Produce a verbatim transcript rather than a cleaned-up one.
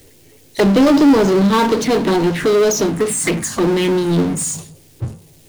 The building was inhabited by the rulers of this sect for many years.